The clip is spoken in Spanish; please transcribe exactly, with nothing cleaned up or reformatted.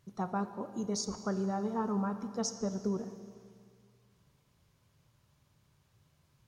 El tabaco y de sus cualidades aromáticas perdura.